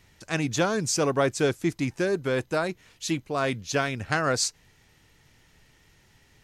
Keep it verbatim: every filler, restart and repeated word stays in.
Annie Jones celebrates her fifty-third birthday. She played Jane Harris